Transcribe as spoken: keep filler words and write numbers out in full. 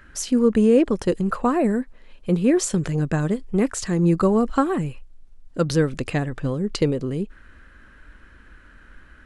So you will be able to inquire and hear something about it next time you go up high," observed the caterpillar timidly.